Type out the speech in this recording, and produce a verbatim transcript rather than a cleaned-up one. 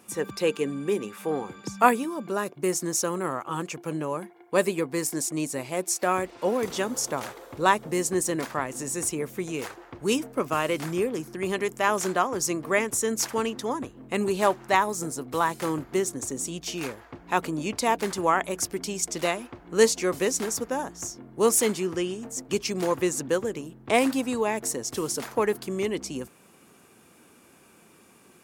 have taken many forms. Are you a Black business owner or entrepreneur? Whether your business needs a head start or a jump start, Black Business Enterprises is here for you. We've provided nearly three hundred thousand dollars in grants since twenty twenty, and we help thousands of Black-owned businesses each year. How can you tap into our expertise today? List your business with us. We'll send you leads, get you more visibility, and give you access to a supportive community of